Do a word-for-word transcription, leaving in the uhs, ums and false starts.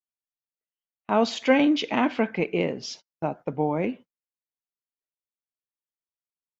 "How strange Africa is," thought the boy.